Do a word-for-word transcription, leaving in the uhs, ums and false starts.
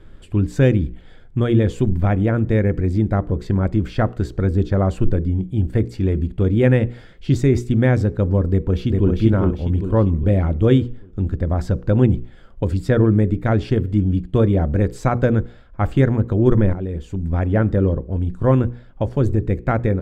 țării. Noile subvariante reprezintă aproximativ șaptesprezece la sută din infecțiile victoriene și se estimează că vor depăși tulpina Omicron B A doi în câteva săptămâni. Ofițerul medical șef din Victoria, Brett Sutton, afirmă că urme ale subvariantelor Omicron au fost detectate în